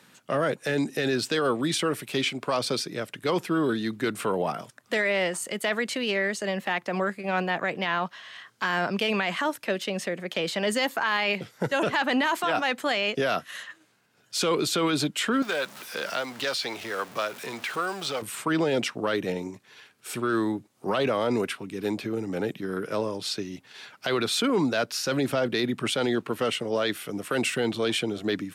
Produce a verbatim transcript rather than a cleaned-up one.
All right. And and is there a recertification process that you have to go through, or are you good for a while? There is. It's every two years. And in fact, I'm working on that right now. Uh, I'm getting my health coaching certification, as if I don't have enough yeah. on my plate. Yeah. So so is it true that, I'm guessing here, but in terms of freelance writing through Write-On, which we'll get into in a minute, your L L C, I would assume that's seventy-five to eighty percent of your professional life, and the French translation is maybe